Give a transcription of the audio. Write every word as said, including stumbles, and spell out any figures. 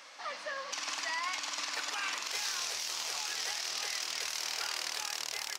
I'm so upset.